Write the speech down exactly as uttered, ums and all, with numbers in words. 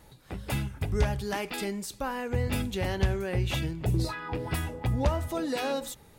Bright light inspiring generations. War for love's